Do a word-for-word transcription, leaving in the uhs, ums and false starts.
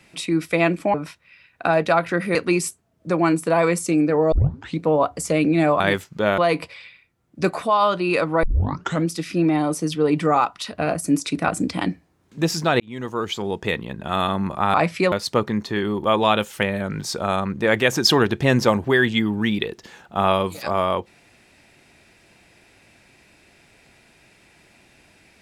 to fan form of uh, Doctor Who, at least the ones that I was seeing, there were people saying, you know, I've uh, like the quality of writing when it comes to females has really dropped uh, since two thousand ten. This is not a universal opinion. Um, I, I feel I've spoken to a lot of fans. Um, I guess it sort of depends on where you read it. Of yeah. uh,